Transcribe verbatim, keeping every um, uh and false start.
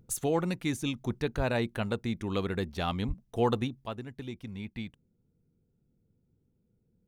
സ്ഫോടനക്കേസിൽ കുറ്റക്കാരായി കണ്ടെത്തിയിട്ടുള്ളവരുടെ ജാമ്യം കോടതി പതിനെട്ടിലേക്ക് നീട്ടി